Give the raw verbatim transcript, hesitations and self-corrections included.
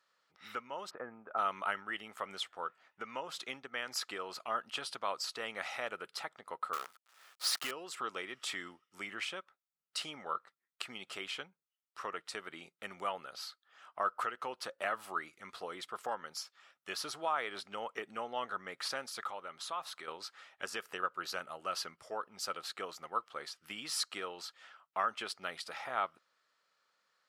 The most, and um, I'm reading from this report, the most in-demand skills aren't just about staying ahead of the technical curve. Skills related to leadership, teamwork, communication, productivity, and wellness are critical to every employee's performance. This is why it is no it no longer makes sense to call them soft skills as if they represent a less important set of skills in the workplace. These skills aren't just nice to have.